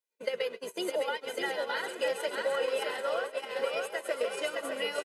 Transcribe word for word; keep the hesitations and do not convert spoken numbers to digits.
de veinticinco años nada más, que es el goleador de esta selección.